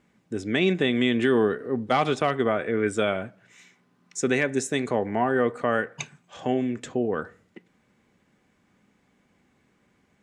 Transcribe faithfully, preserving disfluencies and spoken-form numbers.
this main thing me and Drew were about to talk about, it was, uh, so they have this thing called Mario Kart Home Tour.